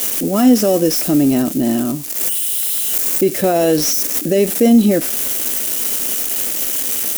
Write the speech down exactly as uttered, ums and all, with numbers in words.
why is all this coming out now? Because they've been here